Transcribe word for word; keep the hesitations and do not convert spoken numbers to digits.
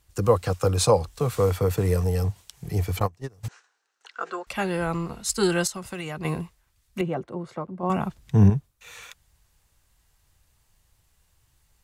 jättebra katalysator för, för föreningen inför framtiden. Ja, då kan ju en styrelse och förening bli helt oslagbara. Mm.